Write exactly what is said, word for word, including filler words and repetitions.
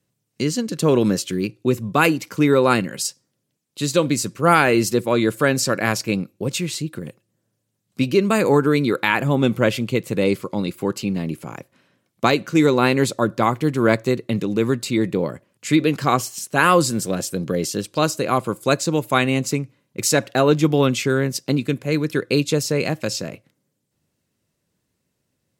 isn't a total mystery with Bite clear aligners. Just don't be surprised if all your friends start asking, what's your secret? Begin by ordering your at-home impression kit today for only fourteen ninety-five. Bite clear aligners are doctor-directed and delivered to your door. Treatment costs thousands less than braces, plus they offer flexible financing, accept eligible insurance, and you can pay with your H S A F S A.